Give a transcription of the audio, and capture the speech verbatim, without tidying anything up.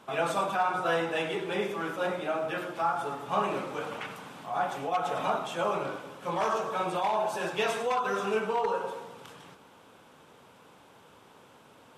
You know, sometimes they, they get me through things, you know, different types of hunting equipment. All right, you watch a hunt show and a commercial comes on and says, guess what? There's a new bullet.